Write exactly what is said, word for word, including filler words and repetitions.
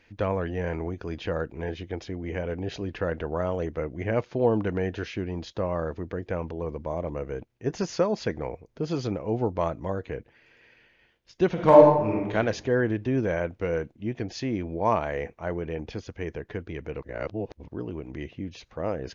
dollar yen weekly chart, and as you can see, we had initially tried to rally, but we have formed a major shooting star. If we break down below the bottom of it, it's a sell signal. This is an overbought market. It's difficult and kind of scary to do that, but you can see why I would anticipate there could be a bit of a gap. Well, it really wouldn't be a huge surprise.